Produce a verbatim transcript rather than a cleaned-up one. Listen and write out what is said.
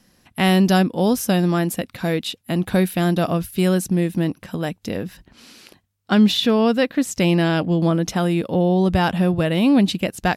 And I'm also the mindset coach and co-founder of Fearless Movement Collective. I'm sure that Christina will want to tell you all about her wedding when she gets back